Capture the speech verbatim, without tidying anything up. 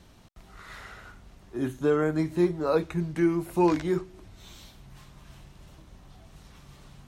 Is there anything I can do for you?